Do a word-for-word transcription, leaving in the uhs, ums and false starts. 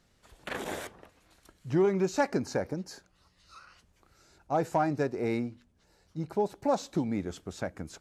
During the second second, I find that A equals plus two meters per second